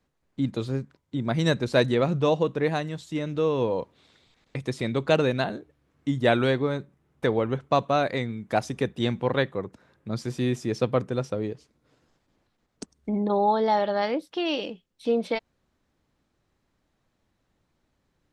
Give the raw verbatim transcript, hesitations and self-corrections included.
Y entonces, imagínate, o sea, llevas dos o tres años siendo, este, siendo cardenal y ya luego eh, te vuelves papa en casi que tiempo récord. No sé si, si esa parte la sabías. No, la verdad es que, sinceramente,